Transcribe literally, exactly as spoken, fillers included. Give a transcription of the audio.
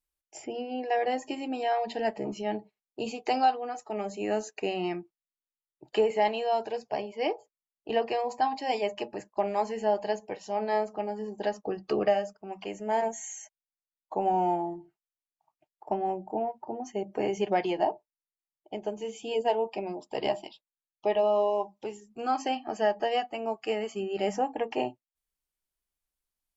Sí, la verdad es que sí me llama mucho la atención. Y sí tengo algunos conocidos que, que se han ido a otros países. Y lo que me gusta mucho de allá es que pues conoces a otras personas, conoces otras culturas, como que es más como, como, como, ¿cómo se puede decir? Variedad. Entonces sí es algo que me gustaría hacer. Pero pues no sé, o sea, todavía tengo que decidir eso. Creo que